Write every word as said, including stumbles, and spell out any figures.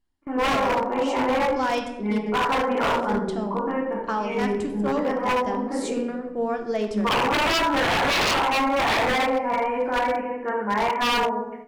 White in elven tone. I'll have to throw it at them sooner or later.